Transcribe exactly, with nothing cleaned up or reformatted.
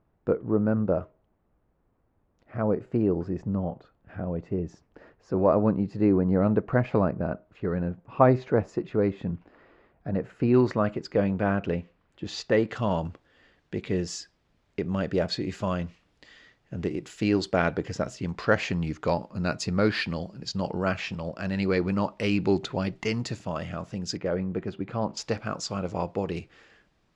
But remember, how it feels is not how it is. So what I want you to do when you're under pressure like that, if you're in a high stress situation and it feels like it's going badly, just stay calm, because it might be absolutely fine. And that it feels bad because that's the impression you've got, and that's emotional, and it's not rational. And anyway, we're not able to identify how things are going because we can't step outside of our body.